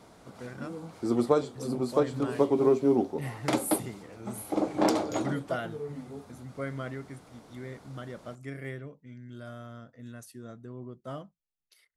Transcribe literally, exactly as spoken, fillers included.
Ти забезпечити, забезпечити безпеку дорожнього руху. Sí, es brutal. Es un poemario que escribe María Paz Guerrero en la, en la ciudad de Bogotá.